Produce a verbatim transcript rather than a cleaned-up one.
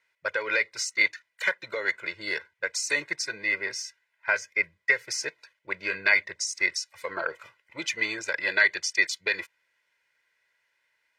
But I would like to state categorically here that Saint Kitts and Nevis has a deficit with the United States of America, which means that the United States benefits